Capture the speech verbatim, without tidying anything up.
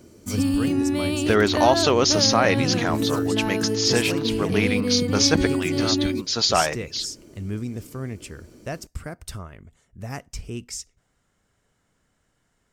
There is also a Societies Council which makes decisions relating specifically to student societies. And moving the furniture, that's prep time. That takes